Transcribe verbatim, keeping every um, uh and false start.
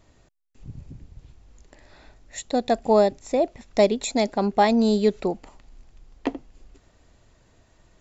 что такое цепь вторичной компании youtube